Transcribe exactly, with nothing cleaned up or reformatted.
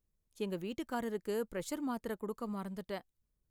எங்க வீட்டுக்காரருக்கு பிரஷர் மாத்திரை குடுக்க மறந்துட்டேன்.